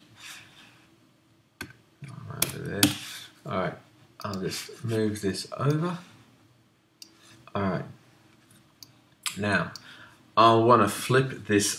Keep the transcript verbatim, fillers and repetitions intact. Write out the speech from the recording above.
Over there. Alright, I'll just move this over. Alright. Now, I'll want to flip this